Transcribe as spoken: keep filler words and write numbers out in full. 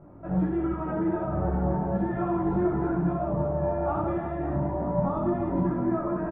주님을 원합니다. 주여 오시옵소서. 아멘. 아멘. 주여